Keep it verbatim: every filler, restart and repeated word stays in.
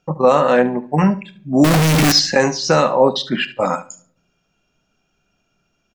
war ein rundbogiges Fenster ausgespart.